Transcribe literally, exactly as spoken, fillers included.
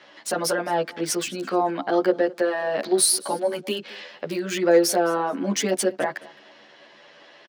Samozrejme aj k príslušníkom el gé bé té plus komunity využívajú sa mučiace praktiky.